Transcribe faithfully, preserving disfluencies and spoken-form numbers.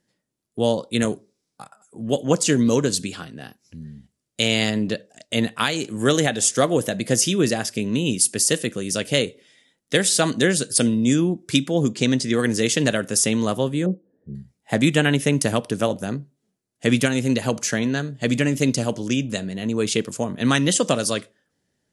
well, you know, what what's your motives behind that? Mm. And and I really had to struggle with that because he was asking me specifically. He's like, hey, there's some there's some new people who came into the organization that are at the same level of you. Mm. Have you done anything to help develop them? Have you done anything to help train them? Have you done anything to help lead them in any way, shape, or form? And my initial thought is like,